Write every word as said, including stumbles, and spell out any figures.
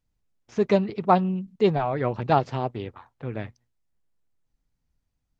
是跟一般电脑有很大的差别吧，对不对？